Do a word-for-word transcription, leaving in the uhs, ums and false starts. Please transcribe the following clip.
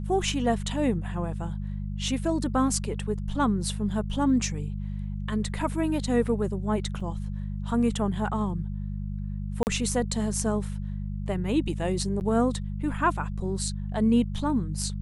Before she left home, however, she filled a basket with plums from her plum tree, and covering it over with a white cloth, hung it on her arm. For she said to herself, "There may be those in the world who have apples and need plums."